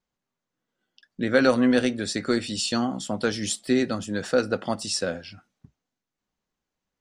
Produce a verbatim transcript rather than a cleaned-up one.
Les valeurs numériques de ces coefficients sont ajustées dans une phase d'apprentissage.